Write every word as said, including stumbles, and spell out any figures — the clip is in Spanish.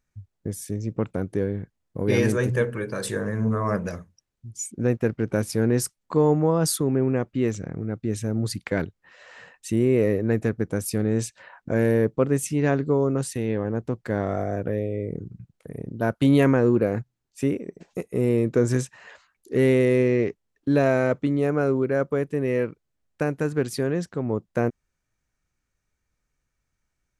Es, es importante, eh, ¿Qué es la obviamente. interpretación en una banda? S- La interpretación es cómo asume una pieza, una pieza musical. Sí, Eh, la interpretación es, eh, por decir algo, no sé, van a tocar eh, eh, la piña madura, ¿sí? Eh, eh, entonces, eh, la piña madura puede tener tantas versiones como